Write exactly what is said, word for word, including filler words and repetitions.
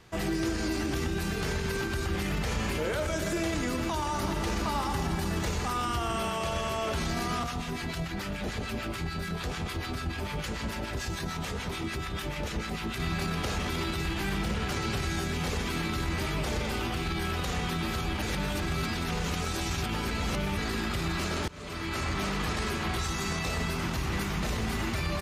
Everything you are, are, are,